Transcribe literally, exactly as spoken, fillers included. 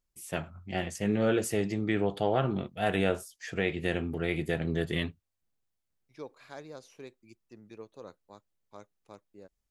gitsem. Yani senin öyle sevdiğin bir rota var mı? Her yaz şuraya giderim, buraya giderim dediğin. Yok, her yaz sürekli gittiğim bir rota olarak bak, farklı farklı yer.